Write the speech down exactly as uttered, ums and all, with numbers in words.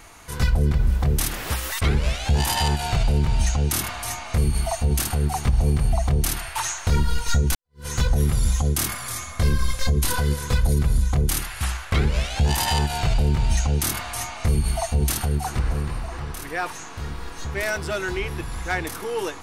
We have fans underneath it to kind of cool it.